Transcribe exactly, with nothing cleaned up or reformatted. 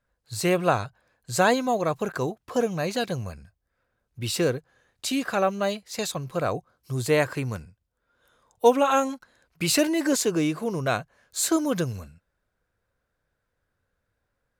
जेब्ला जाय मावग्राफोरखौ फोरोंनाय जादोंमोन, बिसोर थि खालामनाय सेसनफोराव नुजायाखैमोन, अब्ला आं बिसोरनि गोसो गैयैखौ नुना सोमोदोंमोन।